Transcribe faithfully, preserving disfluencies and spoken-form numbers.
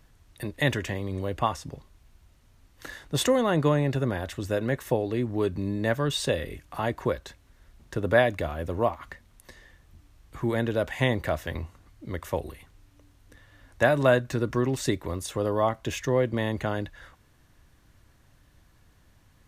an entertaining way possible. The storyline going into the match was that Mick Foley would never say, "I quit," to the bad guy, The Rock, who ended up handcuffing Mick Foley. That led to the brutal sequence where The Rock destroyed Mankind